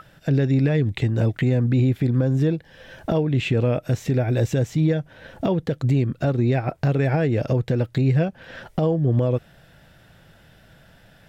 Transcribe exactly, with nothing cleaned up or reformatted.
الذي لا يمكن القيام به في المنزل أو لشراء السلع الأساسية أو تقديم الرعاية أو تلقيها أو ممارسة